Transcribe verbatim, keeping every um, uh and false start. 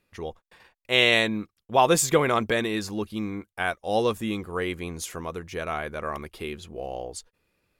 And while this is going on, Ben is looking at all of the engravings from other Jedi that are on the cave's walls.